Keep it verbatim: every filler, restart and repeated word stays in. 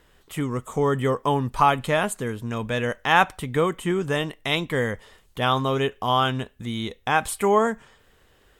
To record your own podcast, there's no better app to go to than Anchor. Download it on the App Store.